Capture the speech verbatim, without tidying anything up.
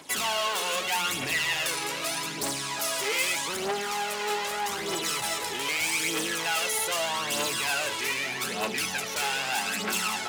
Svaga män, det går. Lilla saga, du har blivit en stjärna.